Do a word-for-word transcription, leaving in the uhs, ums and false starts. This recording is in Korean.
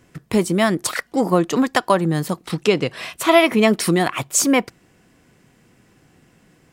급해지면 자꾸 그걸 쪼물딱거리면서 붓게 돼요. 차라리 그냥 두면 아침에